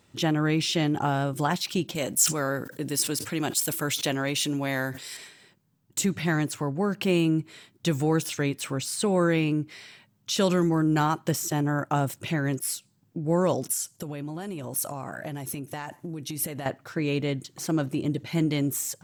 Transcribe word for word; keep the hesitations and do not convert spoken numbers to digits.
generation of latchkey kids, where this was pretty much the first generation where two parents were working, divorce rates were soaring, children were not the center of parents' worlds the way millennials are. And I think that, would you say that created some of the independence